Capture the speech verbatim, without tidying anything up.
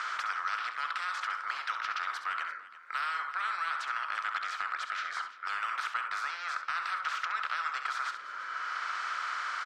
to the Heredity Podcast with me, Doctor James Bergen. Now, brown rats are not everybody's favourite species. They're known to spread disease and have destroyed island ecosystems.